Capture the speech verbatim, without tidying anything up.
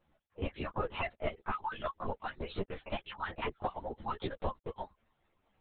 If you could have an hour long conversation with anyone and what would you talk to?